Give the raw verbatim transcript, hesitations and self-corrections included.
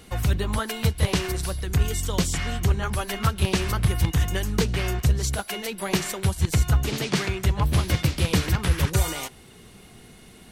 For the money and things, but to me it's so sweet when I'm running my game. I give them nothing but game till it's stuck in their brain. So once it's stuck in their brain, then my fun of the game, I'm in the one at.